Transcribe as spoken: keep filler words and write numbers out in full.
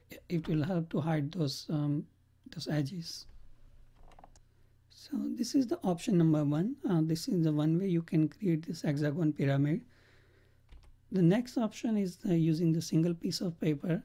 it will have to hide those um, those edges. So this is the option number one. Uh, this is the one way you can create this hexagon pyramid. The next option is uh, using the single piece of paper.